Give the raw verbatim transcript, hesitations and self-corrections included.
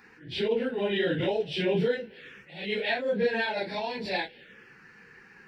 Children, one of your adult children, have you ever been out of contact